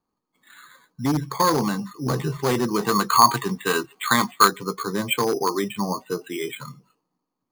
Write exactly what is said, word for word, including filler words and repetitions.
These parliaments legislated within the competences transferred to the provincial or regional associations.